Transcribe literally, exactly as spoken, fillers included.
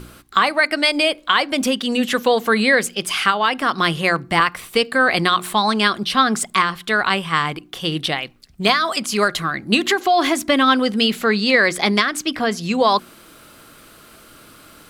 I recommend it. I've been taking Nutrafol for years. It's how I got my hair back thicker and not falling out in chunks after I had K J. Now it's your turn. Nutrafol has been on with me for years, and that's because you all